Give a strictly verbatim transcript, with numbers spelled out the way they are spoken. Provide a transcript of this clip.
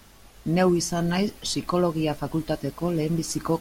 Neu izan naiz Psikologia fakultateko lehenbiziko